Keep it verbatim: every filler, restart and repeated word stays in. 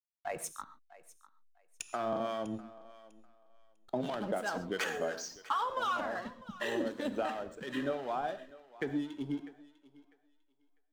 Um, Omar got some good advice. Omar! Omar Gonzalez. And you know why? Because he, he